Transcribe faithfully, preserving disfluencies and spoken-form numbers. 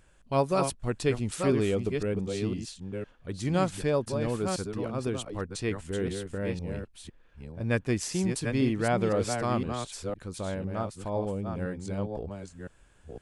While thus partaking freely of the bread and cheese, I do not fail to notice that the others partake very sparingly, and that they seem to be rather astonished because I am not following their example.